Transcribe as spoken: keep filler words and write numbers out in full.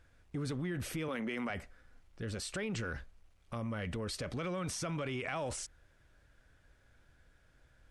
it was a weird feeling being like, there's a stranger on my doorstep, let alone somebody else.